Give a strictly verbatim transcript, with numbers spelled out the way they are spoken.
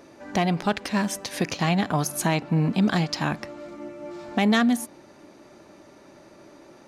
deinem Podcast für kleine Auszeiten im Alltag. Mein Name ist